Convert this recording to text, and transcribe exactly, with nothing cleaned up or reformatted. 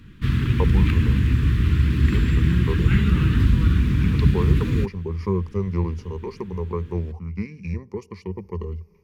Побольше, да. Да, да. Именно поэтому очень большой акцент делается на то, чтобы набрать новых людей и им просто что-то продать.